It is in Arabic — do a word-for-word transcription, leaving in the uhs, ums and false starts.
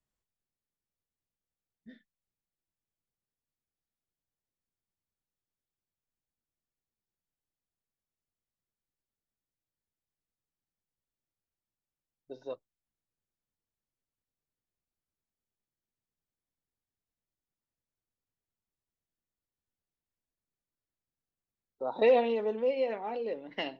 بالظبط. صحيح مية بالمية يا معلم.